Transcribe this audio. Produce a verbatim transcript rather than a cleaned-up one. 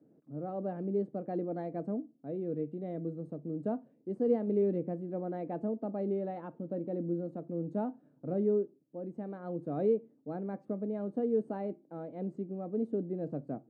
र अब हामीले यस प्रकारले बनाएका छौं है। यो रेटिना यहाँ बुझ्न सक्नुहुन्छ। यसरी हामीले यो रेखाचित्र बनाएका छौं। तपाईले यसलाई आफ्नो तरिकाले बुझ्न सक्नुहुन्छ र यो परीक्षामा आउँछ है, वन मार्क्समा पनि आउँछ। यो सायद एमसीक्यूमा पनि सोधिदिन सक्छ।